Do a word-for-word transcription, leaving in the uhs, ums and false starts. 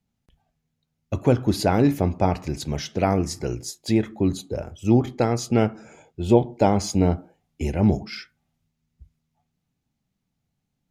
A quel cussagl fan part ils mastrals dals circuls da Surtasna, Suttasna e Ramosch.